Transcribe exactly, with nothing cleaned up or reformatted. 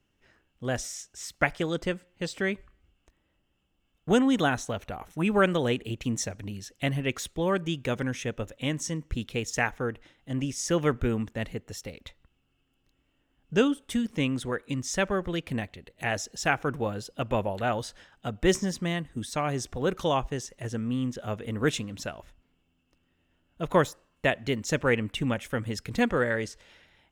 less speculative history. When we last left off, we were in the late eighteen seventies and had explored the governorship of Anson P K Safford and the silver boom that hit the state. Those two things were inseparably connected, as Safford was, above all else, a businessman who saw his political office as a means of enriching himself. Of course, that didn't separate him too much from his contemporaries,